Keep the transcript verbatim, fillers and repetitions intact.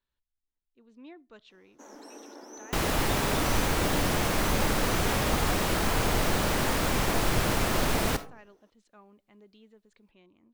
It was mere butchery. Of his own and the deeds of his companions.